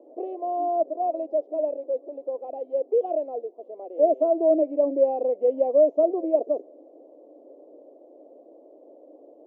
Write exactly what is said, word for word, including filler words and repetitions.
Primoz Roglic Euskal Herriko itzuliko garaie bigarren aldiz, Jose Mari. Ez aldu honek iraun behar gehiago, ez aldu bihar zaz.